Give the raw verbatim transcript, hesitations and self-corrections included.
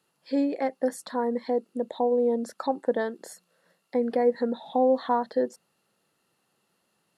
He at this time had Napoleon's confidence, and gave him wholehearted support.